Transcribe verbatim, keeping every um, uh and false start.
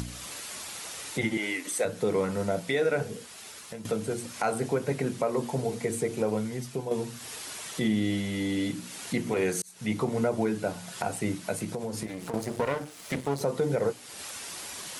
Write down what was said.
y se atoró en una piedra. Entonces, haz de cuenta que el palo como que se clavó en mi estómago y, y pues di como una vuelta, así, así como si, como si fuera tipo salto en garrote.